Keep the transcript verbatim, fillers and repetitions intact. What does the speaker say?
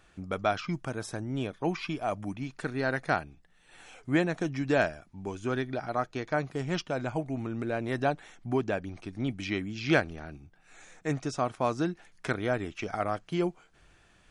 بە باشی و پەرەسەندنی ڕەوشی ئابووری کڕیارەکان. وێنەکە جودایە بۆ زۆرێک لە عێراقیەکان کە هێشتا لە هەوڵ و ململانیەدان بۆ دابینکردنی بژێوی ژیانیان. ئینتیسار فازل کڕیارێکی عێراقیە و